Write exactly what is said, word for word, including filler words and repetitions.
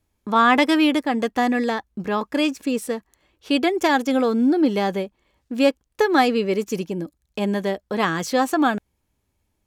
വാടക വീട് കണ്ടെത്താനുള്ള ബ്രോക്കറേജ് ഫീസ് ഹിഡൻ ചാർജുകളൊന്നുമില്ലാതെ വ്യക്തമായി വിവരിച്ചിരിക്കുന്നു എന്നത് ഒരു ആശ്വാസമാണ്.